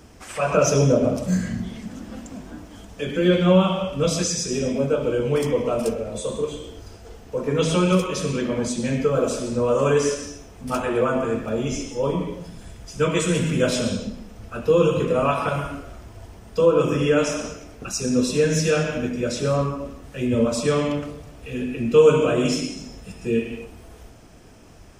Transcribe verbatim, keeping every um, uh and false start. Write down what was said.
Falta la segunda parte. El premio NOVA, no sé si se dieron cuenta, pero es muy importante para nosotros, porque no solo es un reconocimiento a los innovadores más relevantes del país hoy, sino que es una inspiración a todos los que trabajan todos los días haciendo ciencia, investigación e innovación en, en todo el país, este,